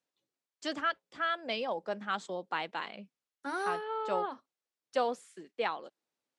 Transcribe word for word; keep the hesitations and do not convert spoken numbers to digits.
就他他没有跟他说拜拜，啊、他就就死掉了。